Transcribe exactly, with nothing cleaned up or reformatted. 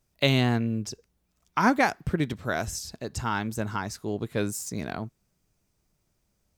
And I got pretty depressed at times in high school because, you know,